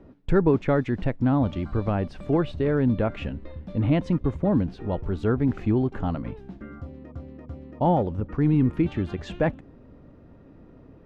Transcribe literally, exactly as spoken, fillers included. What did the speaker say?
Turbocharger technology provides forced air induction, enhancing performance while preserving fuel economy. All of the premium features expected